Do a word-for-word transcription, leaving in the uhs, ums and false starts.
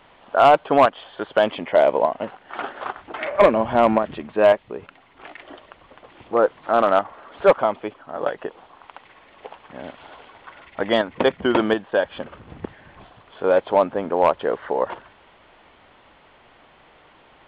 Not too much suspension travel on it. I don't know how much exactly, but I don't know. Still comfy. I like it. Yeah. Again, thick through the midsection, so that's one thing to watch out for.